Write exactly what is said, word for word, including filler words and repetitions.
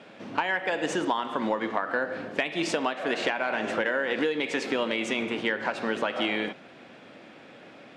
Hi Erica, this is Lon from Warby Parker. Thank you so much for the shout out on Twitter. It really makes us feel amazing to hear customers like you.